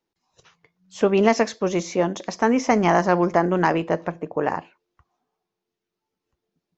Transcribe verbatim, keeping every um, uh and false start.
Sovint les exposicions estan dissenyades al voltant d'un hàbitat particular.